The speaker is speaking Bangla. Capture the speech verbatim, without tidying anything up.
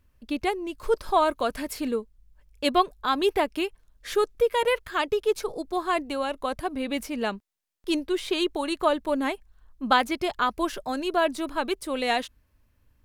এটা নিখুঁত হওয়ার কথা ছিল এবং আমি তাকে সত্যিকারের খাঁটি কিছু উপহার দেওয়ার কথা ভেবেছিলাম, কিন্তু সেই পরিকল্পনায় বাজেটে আপস অনিবার্যভাবে চলে আস।